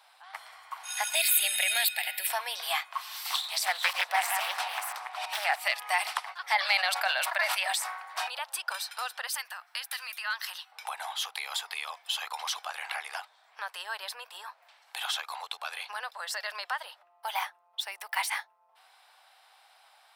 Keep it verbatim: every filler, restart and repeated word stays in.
Hacer siempre más para tu familia es anticiparse a ellas y acertar, al menos con los precios. Mirad, chicos, os presento. Este es mi tío Ángel. Bueno, su tío, su tío. Soy como su padre en realidad. No, tío, eres mi tío. Pero soy como tu padre. Bueno, pues eres mi padre. Hola, soy tu casa.